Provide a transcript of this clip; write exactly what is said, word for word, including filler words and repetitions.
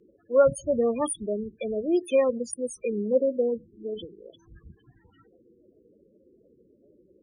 worked for her husband in a retail business in Middleburg, Virginia.